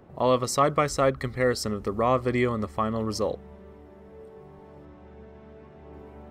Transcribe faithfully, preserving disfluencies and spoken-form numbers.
I'll have a side-by-side comparison of the raw video and the final result.